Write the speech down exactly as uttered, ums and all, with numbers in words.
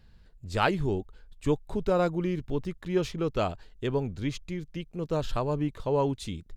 যাইহোক, চক্ষুতারাগুলির প্রতিক্রিয়াশীলতা এবং দৃষ্টির তীক্ষ্ণতা স্বাভাবিক হওয়া উচিত।